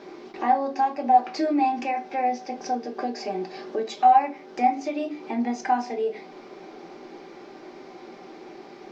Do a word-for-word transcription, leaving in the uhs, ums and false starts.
I will talk about two main characteristics of the quicksand, which are density and viscosity.